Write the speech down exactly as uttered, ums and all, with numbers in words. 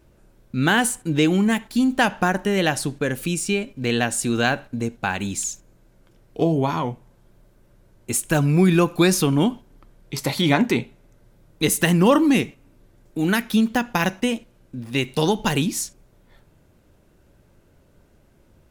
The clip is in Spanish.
Más de una quinta parte de la superficie de la ciudad de París. ¡Oh, wow! Está muy loco eso, ¿no? Está gigante. Está enorme. ¿Una quinta parte de todo París?